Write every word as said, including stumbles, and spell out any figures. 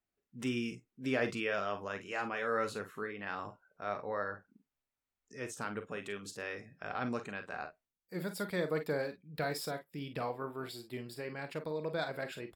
the the idea of like, yeah, my Uros are free now, uh, or it's time to play Doomsday. Uh, I'm looking at that. If it's okay, I'd like to dissect the Delver versus Doomsday matchup a little bit. I've actually